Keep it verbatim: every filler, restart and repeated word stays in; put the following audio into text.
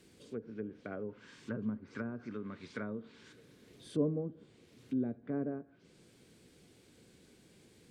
jueces del Estado, las magistradas y los magistrados, somos la cara